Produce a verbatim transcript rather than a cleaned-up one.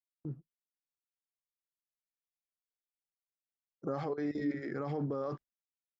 راحوا ايه؟ راحوا بقى